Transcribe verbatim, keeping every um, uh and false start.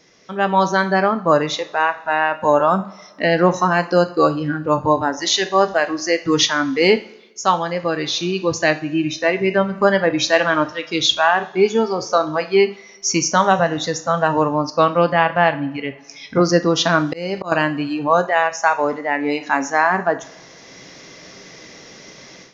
و مازندران بارش برف و باران رخ خواهد داد، گاهی همراه با وزش باد. و روز دوشنبه سامانه بارشی گستردگی بیشتری پیدا میکنه و بیشتر مناطق کشور به جز استانهای سیستان و بلوچستان و هرمزگان رو در بر میگیره. روز دوشنبه بارندگی ها در سواحل دریای خزر و